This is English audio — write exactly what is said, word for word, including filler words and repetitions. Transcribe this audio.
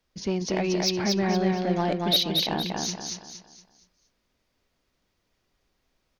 Magazines are used primarily for light machine guns.